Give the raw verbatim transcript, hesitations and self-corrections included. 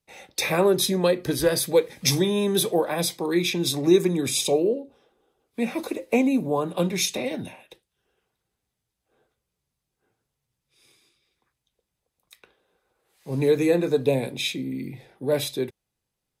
talents you might possess, what dreams or aspirations live in your soul? I mean, how could anyone understand that? Well, near the end of the dance, she rested